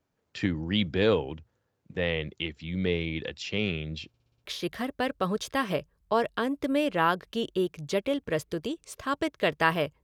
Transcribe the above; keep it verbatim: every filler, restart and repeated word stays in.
to rebuild than if you made a change. शिखर पर पहुंचता है और अंत में राग की एक जटिल प्रस्तुति स्थापित करता है।